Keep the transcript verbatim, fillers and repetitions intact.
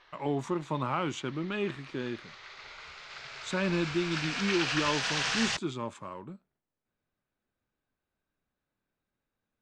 over van huis hebben meegekregen. Zijn het dingen die u of jou van Christus afhouden?